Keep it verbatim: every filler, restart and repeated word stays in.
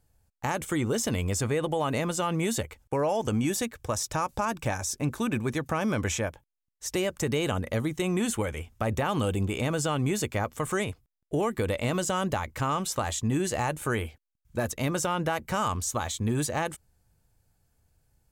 Ad-free listening is available on Amazon Music for all the music plus top podcasts included with your Prime membership. Stay up to date on everything newsworthy by downloading the Amazon Music app for free or go to amazon.com slash news ad free. That's amazon.com slash news ad free.